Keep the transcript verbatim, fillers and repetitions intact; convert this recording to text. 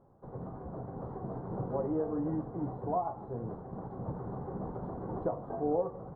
What do you ever use these slots in? Chuck's for?